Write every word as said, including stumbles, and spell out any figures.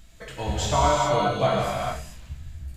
Or style or both.